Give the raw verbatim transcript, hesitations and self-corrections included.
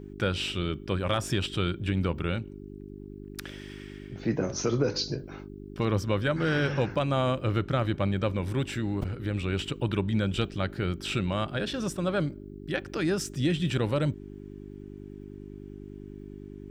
też to raz jeszcze dzień dobry. Witam serdecznie. Porozmawiamy o pana wyprawie. Pan niedawno wrócił. Wiem, że jeszcze odrobinę jetlag trzyma. A ja się zastanawiam, jak to jest jeździć rowerem